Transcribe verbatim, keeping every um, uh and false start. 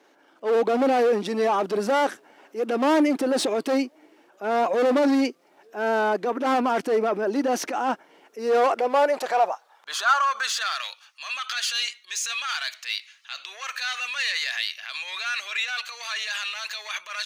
oo hogaaminayo injineer Cabdirasaaq iyo dhammaan inta la socotay culamadii gabdhaha maartay leaderska ah iyo dhammaan inta kaleba bishaaro bishaaro ma maqashay mise ma aragtay hadduu warkaada ma yahay ha moogaan horyaalka u haya hanaanka waxbarashada